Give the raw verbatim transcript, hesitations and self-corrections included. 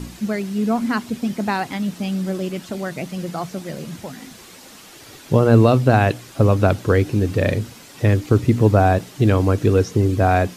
where you don't have to think about anything related to work, I think is also really important. Well, and I love that. I love that break in the day. And for people that, you know, might be listening that